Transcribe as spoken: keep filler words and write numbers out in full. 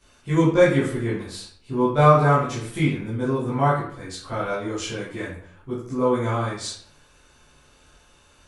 He will beg your forgiveness. He will bow down at your feet in the middle of the marketplace, cried Alyosha again, with glowing eyes.